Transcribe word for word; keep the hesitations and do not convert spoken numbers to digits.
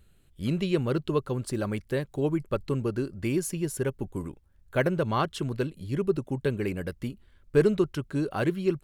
இந்திய மருத்துவ கவுன்சில் அமைத்த கோவிட் பத்தொன்பது தேசிய சிறப்புக் குழு கடந்த மார்ச் முதல் இருபது கூட்டங்களை நடத்தி, பெருந்தொற்றுக்கு அறிவியல்